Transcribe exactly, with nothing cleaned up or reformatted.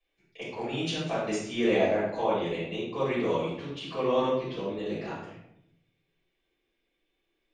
E comincia a far vestire e a raccogliere nei corridoi tutti coloro che trovi nelle camere.